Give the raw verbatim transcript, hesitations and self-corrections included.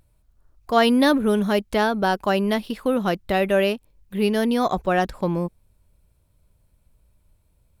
কন্যা ভ্ৰূণ হত্যা বা কন্যা শিশুৰ হত্যাৰ দৰে ঘৃণনীয় অপৰাধসমূহ